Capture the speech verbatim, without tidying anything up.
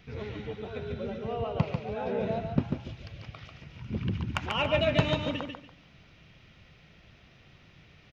मार बेटा